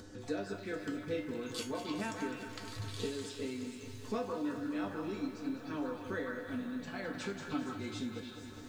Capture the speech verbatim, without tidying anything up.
It does appear from the paperwork that what we have here is a club owner who now believes in the power of prayer and an entire church congregation that